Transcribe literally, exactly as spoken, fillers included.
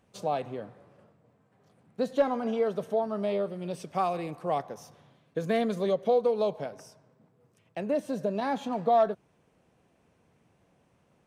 slide here. This gentleman here is the former mayor of a municipality in Caracas. His name is Leopoldo Lopez. And this is the National Guard of